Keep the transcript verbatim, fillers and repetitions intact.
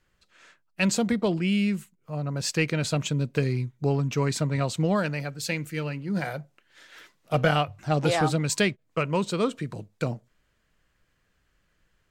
And some people leave on a mistaken assumption that they will enjoy something else more, and they have the same feeling you had about how this yeah. was a mistake. But most of those people don't.